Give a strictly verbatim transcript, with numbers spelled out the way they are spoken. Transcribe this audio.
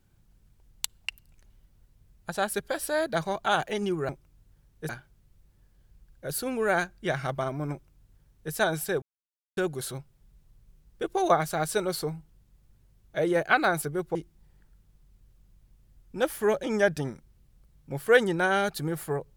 Asase pɛsɛɛ da hɔ a ɛnni wura. Ɛso nwura yɛ ahabanmono esiane sɛ agu so. Bepɔw wɔ asase no so. Ɛyɛ ananse bepɔw. Ne foro nyɛ den. Mmofra nyinaa tumi foro.